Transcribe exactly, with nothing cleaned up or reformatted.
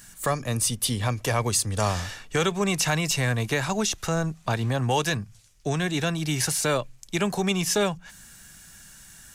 from 엔시티 함께하고 있습니다. 여러분이 잔이 재현에게 하고 싶은 말이면 뭐든 오늘 이런 일이 있었어요. 이런 고민이 있어요.